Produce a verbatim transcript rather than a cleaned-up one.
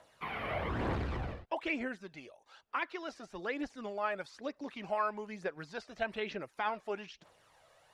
Okay, here's the deal. Oculus is the latest in the line of slick-looking horror movies that resist the temptation of found footage